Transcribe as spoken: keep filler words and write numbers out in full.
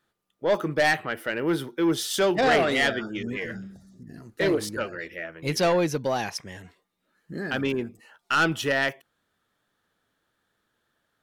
Welcome back, my friend. It was it was so Hell great yeah, having you man. here. Yeah, it was so God. great having you. It's always a blast, man. Yeah. I mean, I'm Jack.